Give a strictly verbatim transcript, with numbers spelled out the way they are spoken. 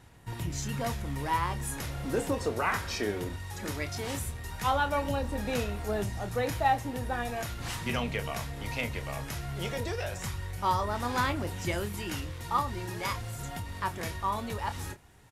Can she go from rags? This looks a rat shoe. To riches? All I've ever wanted to be was a great fashion designer. You don't give up. You can't give up. You can do this. All on the Line with Josie. All new next. After an all new episode.